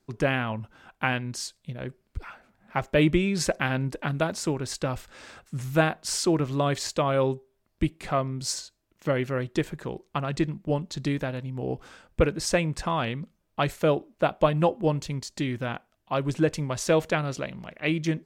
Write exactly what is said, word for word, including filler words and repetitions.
down and, you know, have babies and, and that sort of stuff, that sort of lifestyle becomes very, very difficult. And I didn't want to do that anymore. But at the same time, I felt that by not wanting to do that, I was letting myself down. I was letting my agent